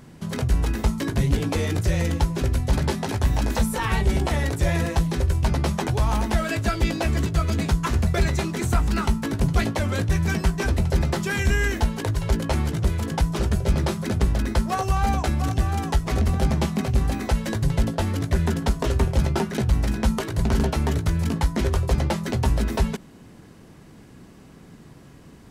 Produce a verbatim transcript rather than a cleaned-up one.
Benyingente Tasanyingente Wow Kewele jami nekk ci togo gi ah bele cin ki saf na bañ kewel dëkkal ñu dëkk cey lii Wow wow